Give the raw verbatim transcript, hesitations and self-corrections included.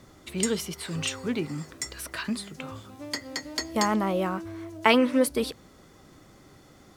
Schwierig, sich zu entschuldigen. Das kannst du doch. Ja, naja. Eigentlich müsste ich